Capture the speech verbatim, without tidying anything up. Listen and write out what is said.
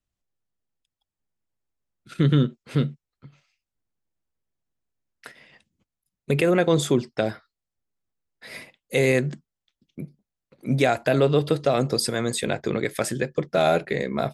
Me queda una consulta. Eh, ya están los dos tostados, entonces me mencionaste uno que es fácil de exportar, que es más